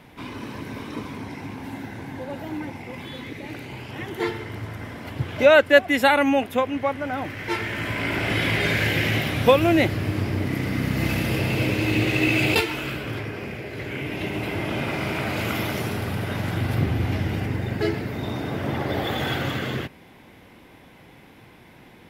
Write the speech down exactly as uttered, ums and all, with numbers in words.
त्यो त्यति साह्रो मुख छोप्नु पर्दैन हौ खोल्नु नि